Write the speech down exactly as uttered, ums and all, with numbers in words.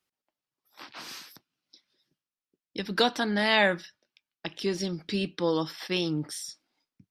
You've got a nerve accusing people of things.